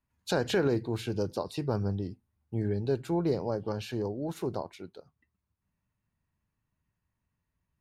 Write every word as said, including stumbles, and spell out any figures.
在这类故事的早期版本里，女人的猪脸外观是由巫术导致的。